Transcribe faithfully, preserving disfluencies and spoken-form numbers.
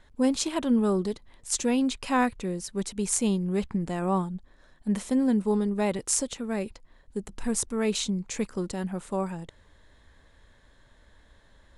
When she had unrolled it, strange characters were to be seen written thereon, and the Finland woman read at such a rate that the perspiration trickled down her forehead.